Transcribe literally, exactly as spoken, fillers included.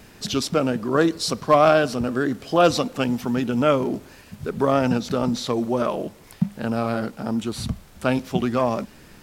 It's just been a great surprise and a very pleasant thing for me to know that Brian has done so well. And I, I'm just thankful to God.